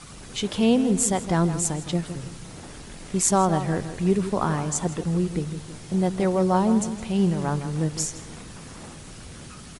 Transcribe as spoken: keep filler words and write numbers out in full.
She came and sat down beside Geoffrey. He saw that her beautiful eyes had been weeping, and that there were lines of pain around her lips.